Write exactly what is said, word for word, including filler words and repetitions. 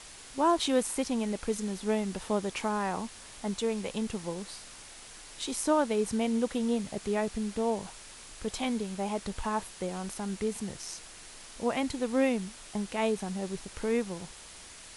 While she was sitting in the prisoner's room before the trial, and during the intervals, she saw these men looking in at the open door, pretending they had to pass there on some business, or enter the room and gaze on her with approval.